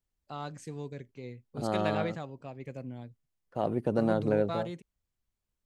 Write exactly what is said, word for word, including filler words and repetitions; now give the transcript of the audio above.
आग से वो करके, उसका लगा भी हाँ था वो, काफी खतरनाक। काफी और वो खतरनाक लगा धूप आ था। रही थी,